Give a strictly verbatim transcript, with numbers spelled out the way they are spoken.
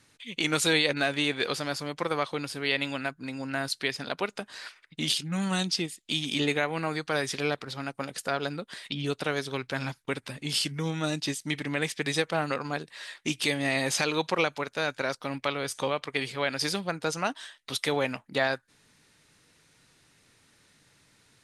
y no se veía nadie, de- o sea, me asomé por debajo y no se veía ninguna, ninguna pieza en la puerta. Y dije, no manches, y, y le grabo un audio para decirle a la persona con la que estaba hablando y otra vez golpean la puerta. Y dije, no manches, mi primera experiencia paranormal y que me salgo por la puerta de atrás con un palo de escoba porque dije, bueno, si es un fantasma, pues qué bueno, ya